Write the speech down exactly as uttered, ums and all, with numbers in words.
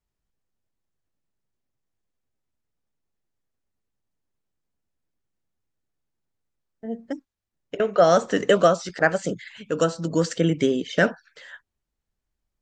Eu gosto, eu gosto de cravo assim. Eu gosto do gosto que ele deixa.